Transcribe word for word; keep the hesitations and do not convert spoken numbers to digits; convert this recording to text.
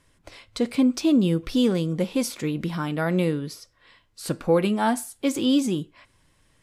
to continue peeling the history behind our news. Supporting us is easy.